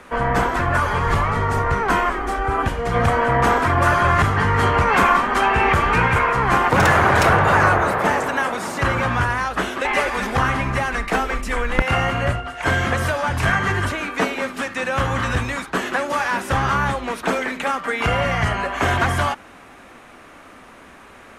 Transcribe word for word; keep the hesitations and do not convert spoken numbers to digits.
comprehend. I saw